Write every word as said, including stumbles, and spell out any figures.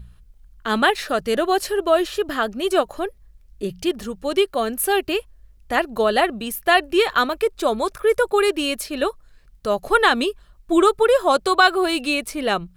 আমার সতেরো বছর বয়সী ভাগ্নি যখন একটি ধ্রুপদী কন্সার্টে তার গলার বিস্তার দিয়ে আমাকে চমৎকৃত করে দিয়েছিল তখন আমি পুরোপুরি হতবাক হয়ে গিয়েছিলাম।